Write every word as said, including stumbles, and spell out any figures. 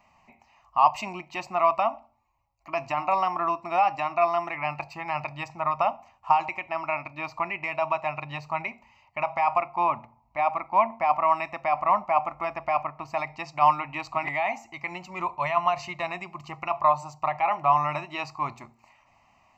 Option click చేసిన తర్వాత ఇక్కడ జనరల్ నెంబర్ అడుగుతుంది కదా, జనరల్ నెంబర్ ఇక్కడ ఎంటర్ చేయండి. ఎంటర్ చేసిన తర్వాత హాల్ టికెట్ నెంబర్ ఎంటర్ చేసుకోండి, డేట్ ఆఫ్ బర్త్ ఎంటర్ చేసుకోండి. ఇక్కడ paper code paper code paper one అయితే పేపర్ వన్, పేపర్ టూ అయితే పేపర్ టూ సెలెక్ట్ చేసి డౌన్లోడ్ చేసుకోండి గైస్. ఇక్కడ నుంచి మీరు ఓఎంఆర్ షీట్ అనేది ఇప్పుడు చెప్పిన ప్రాసెస్ ప్రకారం డౌన్లోడ్ అయితే చేసుకోవచ్చు.